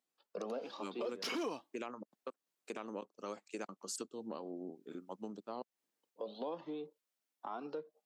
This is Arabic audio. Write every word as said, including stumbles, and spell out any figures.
روائي خطير احكي لي عنهم اكتر احكي لي عنهم اكتر او احكي لي عن قصتهم او المضمون بتاعهم. والله عندك